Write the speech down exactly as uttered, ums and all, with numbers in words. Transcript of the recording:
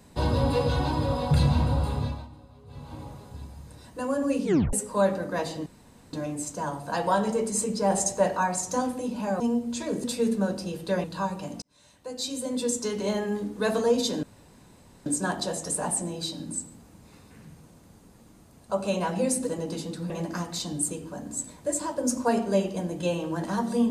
Now, when we hear this chord progression during stealth, I wanted it to suggest that our stealthy heroine truth, truth motif during Target, that she's interested in revelations, not just assassinations. Okay, now here's the in addition to an action sequence. This happens quite late in the game when Aveline